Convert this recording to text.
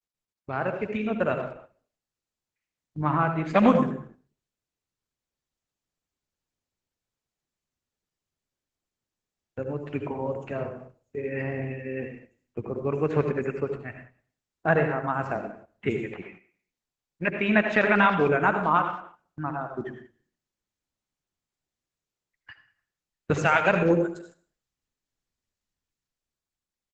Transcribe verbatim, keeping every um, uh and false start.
भारत के तीनों तरफ महाद्वीप, समुद्र, समुद्र को और क्या तो को सोचते थे सोचते हैं, अरे हाँ महासागर, ठीक है ठीक है, मैंने तीन अक्षर का नाम बोला ना तो महा महा कुछ तो सागर बोल